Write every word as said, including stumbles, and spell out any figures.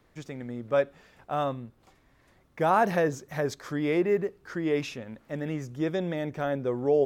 interesting to me. But um, God has has created creation, and then He's given mankind the role